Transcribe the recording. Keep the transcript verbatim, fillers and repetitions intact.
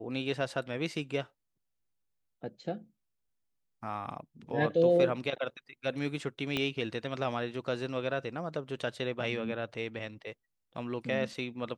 उन्हीं के साथ साथ मैं भी सीख गया। अच्छा। हाँ। मैं और तो। तो फिर हम क्या करते थे गर्मियों की छुट्टी में यही खेलते थे, मतलब हमारे जो कजिन वगैरह थे ना, मतलब जो चाचेरे भाई हम्म। वगैरह थे, बहन थे, तो हम लोग क्या हम्म। ऐसे ही मतलब